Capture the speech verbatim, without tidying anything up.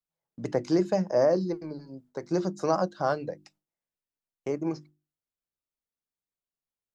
بتكلفة أقل من تكلفة صناعتها عندك. هي دي مشكلة.